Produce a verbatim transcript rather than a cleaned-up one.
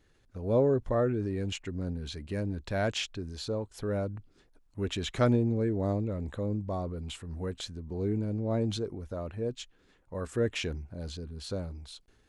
The lower part of the instrument is again attached to the silk thread, which is cunningly wound on coned bobbins from which the balloon unwinds it without hitch or friction as it ascends.